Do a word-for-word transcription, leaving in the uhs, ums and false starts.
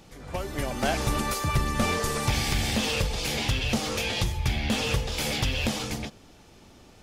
Quote me on that.